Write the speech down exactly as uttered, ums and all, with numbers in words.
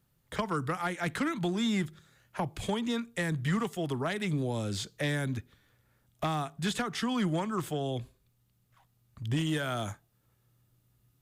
covered, but I, I couldn't believe how poignant and beautiful the writing was, and uh, just how truly wonderful the uh,